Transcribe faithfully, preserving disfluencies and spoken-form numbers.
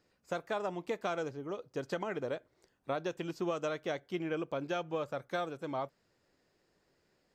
ಸರ್ಕಾರದ ಮುಖ್ಯ ಕಾರ್ಯದರ್ಶಿಗಳು ಚರ್ಚೆ ಮಾಡಿದ್ದಾರೆ. ರಾಜ್ಯ ತಿಳಿಸುವ ದರಕ್ಕೆ ಅಕ್ಕಿ ನೀಡಲು ಪಂಜಾಬ್ ಸರ್ಕಾರದ ಜೊತೆ ಮಾತು